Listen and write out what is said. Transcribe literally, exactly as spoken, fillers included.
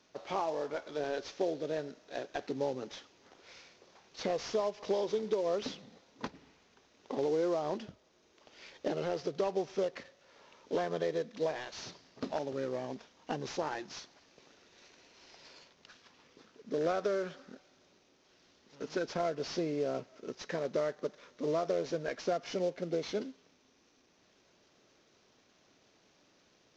power that, that's folded in at, at the moment. It has self-closing doors all the way around, and it has the double thick laminated glass all the way around on the sides. The leather, it's, it's hard to see, uh, it's kind of dark, but the leather is in exceptional condition.